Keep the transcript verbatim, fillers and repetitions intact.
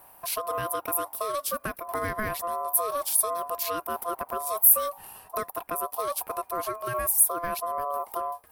Шаги Надя Казакевич, этапы была важная неделя, чтение бюджета, ответ оппозиции. Доктор Казакевич подытожил для нас все важные моменты.